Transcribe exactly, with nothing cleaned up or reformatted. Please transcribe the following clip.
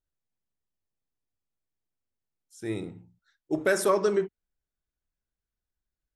Sim. O pessoal da